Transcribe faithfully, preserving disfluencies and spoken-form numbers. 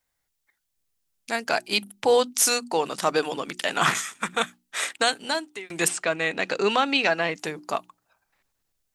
なんか一方通行の食べ物みたいな。な、なんて言うんですかね。なんか旨味がないというか。